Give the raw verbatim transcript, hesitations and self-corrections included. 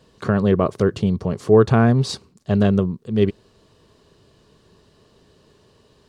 currently about thirteen point four times. And then the maybe